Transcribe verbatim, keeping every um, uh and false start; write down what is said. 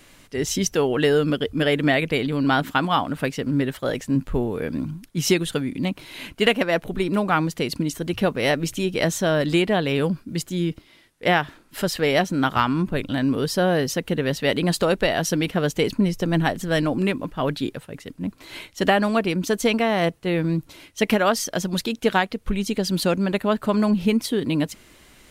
Det sidste år lavede Merete Mærkedahl jo en meget fremragende, for eksempel Mette Frederiksen på, øhm, i Cirkusrevyen. Ikke? Det, der kan være et problem nogle gange med statsminister, det kan jo være, hvis de ikke er så lette at lave, hvis de er for svære sådan at ramme på en eller anden måde, så, så kan det være svært. Inger Støjberg, som ikke har været statsminister, men har altid været enormt nem at parodiere, for eksempel. Ikke? Så der er nogle af dem. Så tænker jeg, at øh, så kan der også, altså måske ikke direkte politikere som sådan, men der kan også komme nogle hentydninger til.